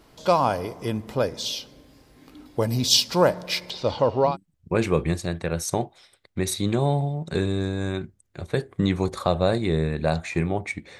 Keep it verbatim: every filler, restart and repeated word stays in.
sky in place when he stretched the horizon. Ouais, je vois bien, c'est intéressant. Mais sinon, euh, en fait, niveau travail, euh, là actuellement, tu,